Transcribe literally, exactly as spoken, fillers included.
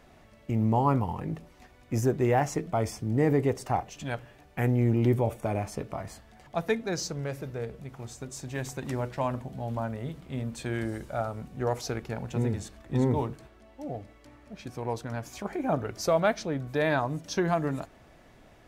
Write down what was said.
in my mind, is that the asset base never gets touched, yep. and you live off that asset base. I think there's some method there, Nicholas, that suggests that you are trying to put more money into um, your offset account, which I mm. think is, is mm. good. Oh, I actually thought I was going to have three hundred. So I'm actually down two hundred